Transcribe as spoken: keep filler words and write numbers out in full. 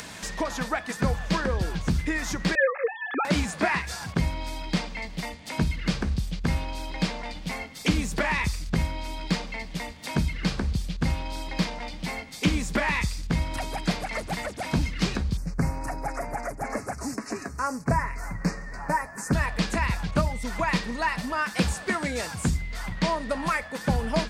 Cause your record's no frills. Here's your big, he's back. He's back. He's back. I'm back. Back to smack attack. Those who whack who lack my experience. On the microphone, hope